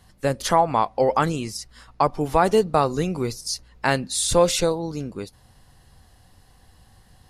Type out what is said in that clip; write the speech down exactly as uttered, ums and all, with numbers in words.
than trauma or unease are provided by linguists and sociolinguists.